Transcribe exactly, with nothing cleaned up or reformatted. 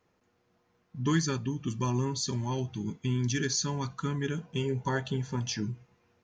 Dois adultos balançam alto em direção à câmera em um parque infantil.